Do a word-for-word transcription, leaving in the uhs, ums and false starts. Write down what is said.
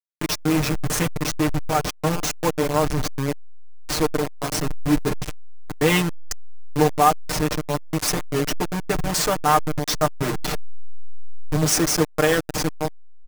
Cristo sempre esteve com as mãos poderosas dele sobre a nossa vida. Amém? Louvado seja o nome do Senhor. Estou muito emocionado nesta noite. Eu não sei se eu prezo, se eu não